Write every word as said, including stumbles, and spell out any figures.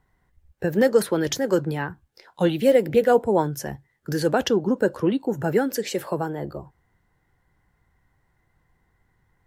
Pewnego słonecznego dnia Oliwierek biegał po łące, gdy zobaczył grupę królików bawiących się w chowanego.